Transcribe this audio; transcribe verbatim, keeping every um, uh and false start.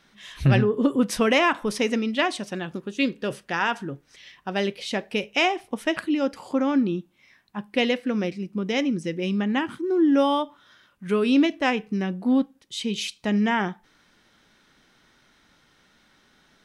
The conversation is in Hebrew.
אבל הוא, הוא צורח, הוא עושה איזה מין רעש, אז אנחנו חושבים, טוב, כאב לו. אבל כשהכאב הופך להיות כרוני, הכלב לומד להתמודד עם זה, ואם אנחנו לא רואים את ההתנהגות שהשתנה,